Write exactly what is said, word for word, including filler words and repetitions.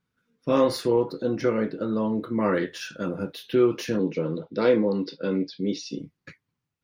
Farnsworth enjoyed a long marriage and had two children, Diamond and Missy.